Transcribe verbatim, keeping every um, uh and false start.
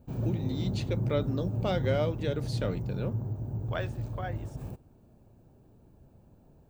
política pra não pagar o diário oficial, entendeu? Quais, quais?